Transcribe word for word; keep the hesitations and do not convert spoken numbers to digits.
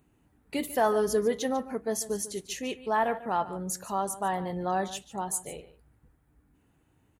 Goodfellow's original purpose was to treat bladder problems caused by an enlarged prostate.